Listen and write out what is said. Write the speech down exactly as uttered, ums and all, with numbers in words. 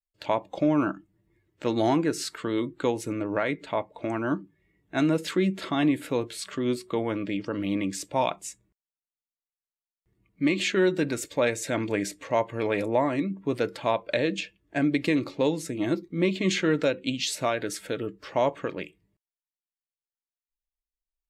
top corner. The longest screw goes in the right top corner, and the three tiny Phillips screws go in the remaining spots. Make sure the display assembly is properly aligned with the top edge and begin closing it, making sure that each side is fitted properly.